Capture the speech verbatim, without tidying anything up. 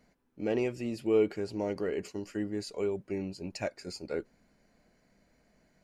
Many of these workers migrated from previous oil booms in Texas and Oklahoma.